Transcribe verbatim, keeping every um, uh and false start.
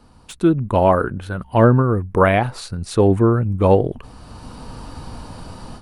stood guards in armor of brass and silver and gold.